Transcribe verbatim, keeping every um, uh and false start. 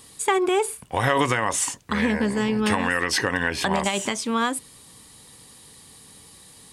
さんです。おはようございます。おはようございます。今日もよろしくお願いします。お願いいたします。